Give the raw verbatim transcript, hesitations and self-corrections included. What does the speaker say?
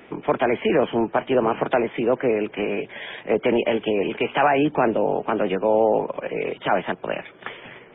fortalecidos, un partido más fortalecido que el que eh, ten, el que el que estaba ahí cuando cuando llegó eh, Chávez al poder.